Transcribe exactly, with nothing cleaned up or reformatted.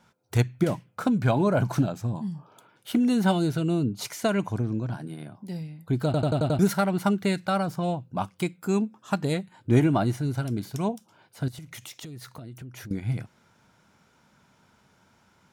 대병, 큰 병을 앓고 나서 음. 힘든 상황에서는 식사를 거르는 건 아니에요. 네. 그러니까 그 사람 상태에 따라서 맞게끔 하되 뇌를 많이 쓰는 사람일수록 사실 규칙적인 습관이 좀 중요해요.